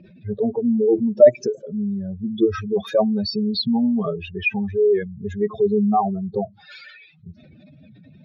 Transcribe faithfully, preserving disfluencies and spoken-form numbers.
Donc on me recontacte, mais vu que je dois refaire mon assainissement, je vais changer, je vais creuser une mare en même temps.